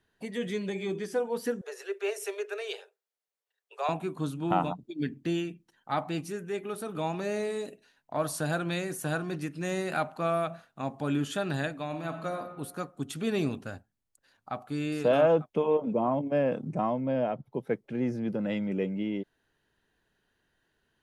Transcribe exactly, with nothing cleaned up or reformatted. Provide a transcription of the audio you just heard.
की जो ज़िंदगी होती है सर वो सिर्फ़ बिजली पे ही सीमित नहीं है। गाँव की खुशबू, हाँ गाँव हाँ। की मिट्टी, आप एक चीज़ देख लो सर गाँव में और शहर में शहर में जितने आपका पॉल्यूशन है, गाँव में आपका उसका कुछ भी नहीं होता है। आपकी अ, शायद तो गांव में गांव में आपको फैक्ट्रीज भी तो नहीं मिलेंगी।